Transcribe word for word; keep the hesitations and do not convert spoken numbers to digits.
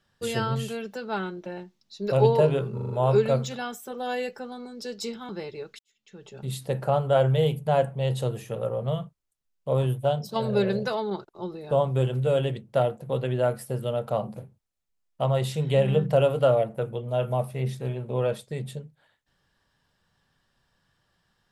Düşünmüş. Uyandırdı bende. Şimdi Tabii o tabii ölümcül muhakkak hastalığa yakalanınca cihan veriyor küçük çocuğa. işte kan vermeye ikna etmeye çalışıyorlar onu. O yüzden Son bölümde o mu e, oluyor? son bölümde öyle bitti artık. O da bir dahaki sezona kaldı. Ama işin Hı gerilim hı. tarafı da var tabii. Bunlar mafya işleriyle uğraştığı için